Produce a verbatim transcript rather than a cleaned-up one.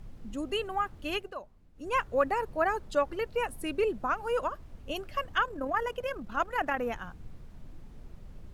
ᱡᱩᱫᱤ ᱱᱚᱣᱟ ᱠᱮᱠ ᱫᱚ ᱤᱧᱟᱹᱜ ᱚᱨᱰᱟᱨ ᱠᱚᱨᱟᱣ ᱪᱚᱠᱞᱮᱴ ᱨᱮᱭᱟᱜ ᱥᱤᱵᱤᱞ ᱵᱟᱝ ᱦᱩᱭᱩᱜᱼᱟ, ᱮᱱᱠᱷᱟᱱ ᱟᱢ ᱱᱚᱣᱟ ᱞᱟᱹᱜᱤᱫ ᱮᱢ ᱵᱷᱟᱵᱽᱱᱟ ᱫᱟᱲᱮᱭᱟᱜᱼᱟ ᱾